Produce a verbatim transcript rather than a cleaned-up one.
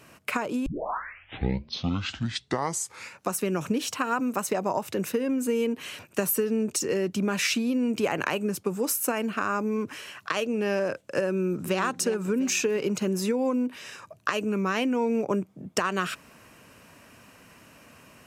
K I tatsächlich das. Was wir noch nicht haben, was wir aber oft in Filmen sehen, das sind äh, die Maschinen, die ein eigenes Bewusstsein haben, eigene ähm, Werte, ja, Wünsche, Intentionen, eigene Meinungen und danach